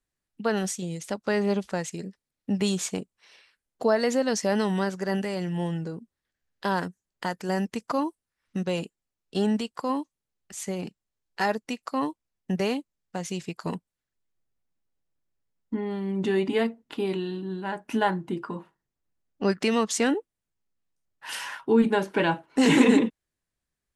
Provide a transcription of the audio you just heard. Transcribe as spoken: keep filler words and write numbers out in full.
Bueno, sí, esta puede ser fácil. Dice, ¿cuál es el océano más grande del mundo? A, Atlántico, B, Índico, C, Ártico, D, Pacífico. Mm, yo diría que el Atlántico. Última opción. Uy, no, espera.